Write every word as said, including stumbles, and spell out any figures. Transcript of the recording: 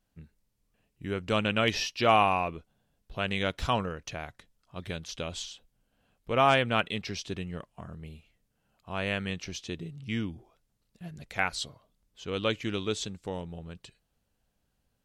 You have done a nice job planning a counterattack against us, but I am not interested in your army. I am interested in you and the castle. So I'd like you to listen for a moment